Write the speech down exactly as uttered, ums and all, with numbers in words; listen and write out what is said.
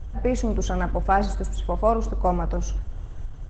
πείσουν τους αναποφάσιστους ψηφοφόρους του κόμματος.